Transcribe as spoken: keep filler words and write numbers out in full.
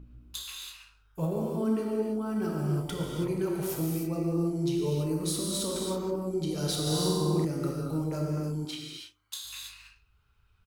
Obuwonde bw'omwana omuto bulina kufumbibwa bulungi obwo ne busoosotolwa bulungi asobole okuwulira nga bugonda bulungi.